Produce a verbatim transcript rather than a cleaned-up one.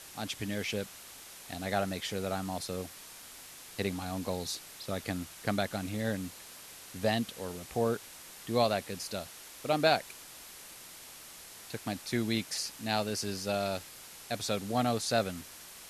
entrepreneurship, and I got to make sure that I'm also hitting my own goals so I can come back on here and vent or report, do all that good stuff. But I'm back. Took my two weeks. Now this is uh, episode one oh seven.